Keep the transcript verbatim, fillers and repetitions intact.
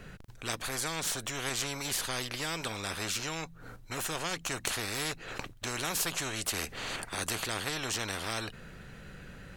La présence du régime israélien dans la région ne fera que créer de l'insécurité, a déclaré le général.